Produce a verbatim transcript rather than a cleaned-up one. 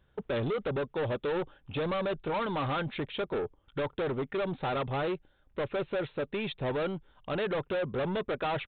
પહેલો તબક્કો હતો જેમાં મેં ત્રણ મહાન શિક્ષકો ડોક્ટર વિક્રમ સારાભાઈ, પ્રોફેસર સતીશ ધવન અને ડોક્ટર બ્રહ્મપ્રકાશ